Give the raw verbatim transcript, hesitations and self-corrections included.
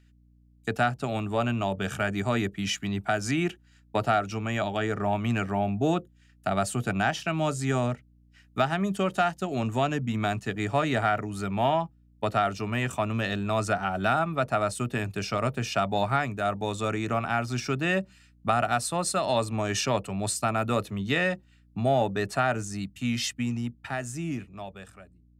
که تحت عنوان نابخردی‌های پیشبینی پذیر با ترجمه آقای رامین رامبد توسط نشر مازیار و همینطور تحت عنوان بی‌منطقی‌های هر روز ما با ترجمه خانم الناز اعلم و توسط انتشارات شباهنگ در بازار ایران عرضه شده، بر اساس آزمایشات و مستندات میگه ما به طرزی پیشبینی پذیر نابخردیم.